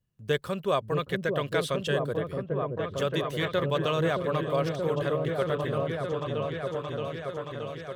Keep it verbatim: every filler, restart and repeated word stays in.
ଦେଖନ୍ତୁ ଆପଣ କେତେ ଟଙ୍କା ସଞ୍ଚୟ କରିବେ, ଯଦି ଥିଏଟର ବଦଳରେ ଆପଣ କଷ୍ଟକୋଠାରୁ ଟିକଟ କିଣନ୍ତି।